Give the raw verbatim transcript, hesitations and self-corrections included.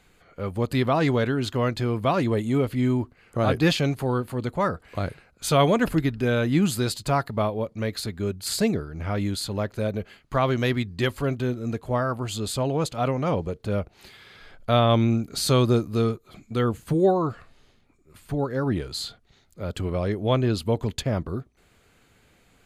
of what the evaluator is going to evaluate you if you right. audition for, for the choir. Right. So I wonder if we could uh, use this to talk about what makes a good singer and how you select that. And probably maybe different in, in the choir versus a soloist. I don't know, but uh, um, so the the there are four four areas uh, to evaluate. One is vocal timbre.